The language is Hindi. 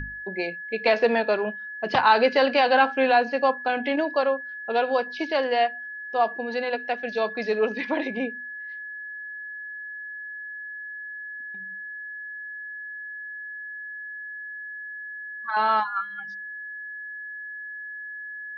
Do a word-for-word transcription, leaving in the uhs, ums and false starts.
करोगे कि कैसे मैं करूं। अच्छा, आगे चल के अगर आप फ्रीलांसिंग को आप कंटिन्यू करो, अगर वो अच्छी चल जाए, तो आपको मुझे नहीं लगता फिर जॉब की जरूरत भी पड़ेगी। हाँ हाँ।